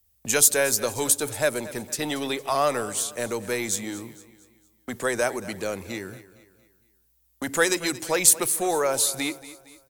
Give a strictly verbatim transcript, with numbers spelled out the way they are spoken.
just as the host of heaven continually honors and obeys you. We pray that would be done here. We pray that you'd place before us the